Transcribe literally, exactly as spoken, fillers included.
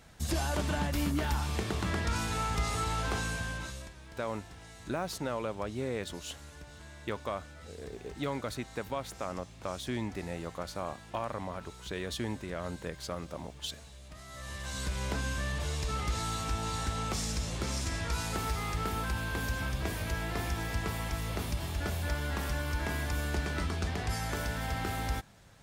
Tämä on läsnä oleva Jeesus, joka, jonka sitten vastaanottaa syntinen, joka saa armahduksen ja syntiä anteeksi antamuksen.